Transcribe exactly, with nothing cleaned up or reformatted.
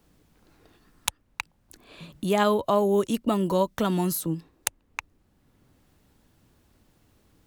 Yau awo ikpangok lamonsu.